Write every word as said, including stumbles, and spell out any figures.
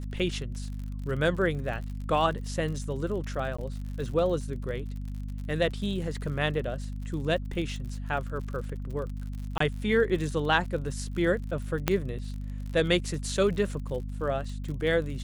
patience, remembering that God sends the little trials as well as the great, and that He has commanded us to let patience have her perfect work. I fear it is the lack of the spirit of forgiveness that makes it so difficult for us to bear these